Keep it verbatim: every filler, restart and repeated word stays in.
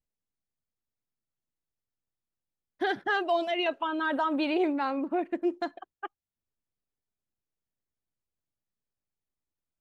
Onları yapanlardan biriyim ben bu arada.